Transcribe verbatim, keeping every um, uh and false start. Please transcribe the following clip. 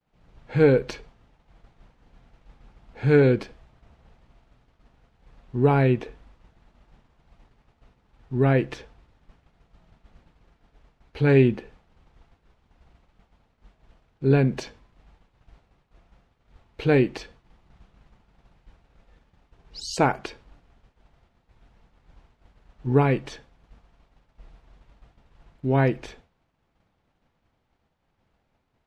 hurt, heard, ride, right, played, lent, plate, sat, right, white,